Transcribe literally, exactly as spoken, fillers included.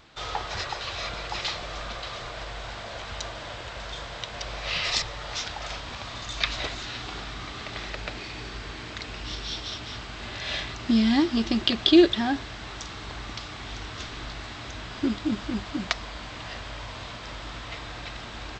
Yeah, you think you're cute, huh?